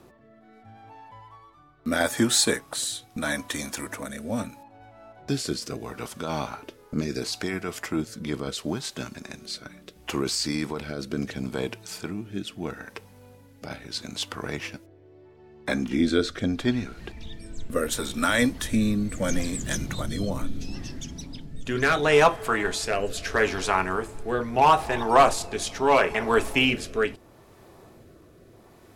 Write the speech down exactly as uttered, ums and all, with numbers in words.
Matthew six, nineteen through twenty-one. This is the word of God. May the Spirit of truth give us wisdom and insight to receive what has been conveyed through his word by his inspiration. And Jesus continued. Verses nineteen, twenty, and twenty-one. Do not lay up for yourselves treasures on earth, where moth and rust destroy, and where thieves break